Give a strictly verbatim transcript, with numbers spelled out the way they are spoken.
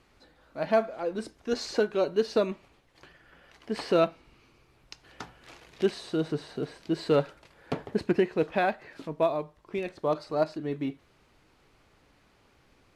I have I, this this uh, got this um this uh this uh, this uh, this uh this particular pack about a Kleenex box lasted maybe